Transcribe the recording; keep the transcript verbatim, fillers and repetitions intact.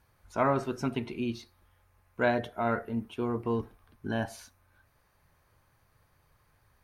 Sorrows with something to eat, bread are endurable less.